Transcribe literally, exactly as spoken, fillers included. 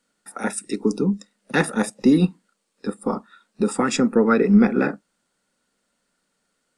f equal to f f t, the, fu the function provided in MATLAB,